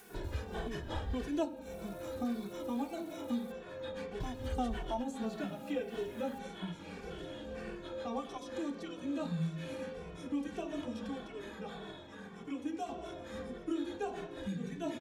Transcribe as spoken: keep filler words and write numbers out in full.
রথিন্দা আমার না আমার শ্বাসটা আটকে আছে রথিন্দা, আমার কষ্ট হচ্ছে রথিন্দা, রথিন্দা আমার কষ্ট হচ্ছে রথিন্দা, রথিন্দা রথিন্দা রথিন্দা